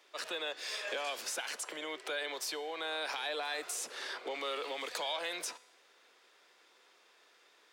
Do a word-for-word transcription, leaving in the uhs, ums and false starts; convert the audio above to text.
Nach den ja, sechzig Minuten Emotionen, Highlights, die wir, die wir hatten.